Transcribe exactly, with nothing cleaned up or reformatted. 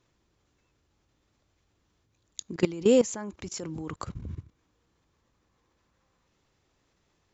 галерея санкт петербург